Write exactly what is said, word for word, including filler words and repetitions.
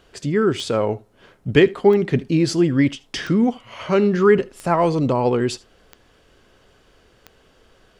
next year or so, Bitcoin could easily reach two hundred thousand dollars